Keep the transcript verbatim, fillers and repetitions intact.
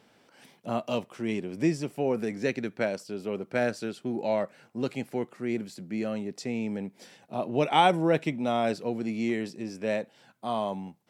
uh, of creatives. These are for the executive pastors or the pastors who are looking for creatives to be on your team. And uh, what I've recognized over the years is that um,